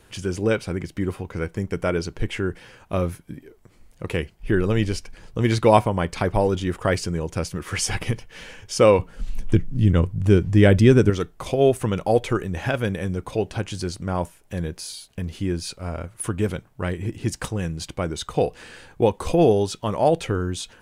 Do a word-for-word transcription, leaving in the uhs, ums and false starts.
which is his lips. I think it's beautiful because I think that that is a picture of, okay, here, let me just, let me just go off on my typology of Christ in the Old Testament for a second. So the, you know, the, the idea that there's a coal from an altar in heaven and the coal touches his mouth and it's, and he is uh, forgiven, right? He's cleansed by this coal. Well, coals on altars